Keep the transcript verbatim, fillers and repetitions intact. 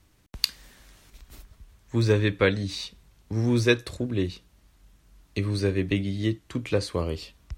Vous avez pâli, vous vous êtes troublé, et vous avez bégayé toute la soirée.